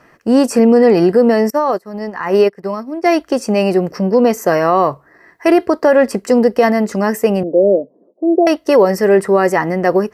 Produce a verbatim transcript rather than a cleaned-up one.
이 질문을 읽으면서 저는 아이의 그동안 혼자 있기 진행이 좀 궁금했어요. 해리포터를 집중 듣게 하는 중학생인데 혼자 있기 원서를 좋아하지 않는다고